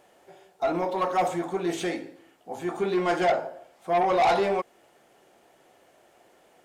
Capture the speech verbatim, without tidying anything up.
المطلقة في كل شيء وفي كل مجال، فهو العليم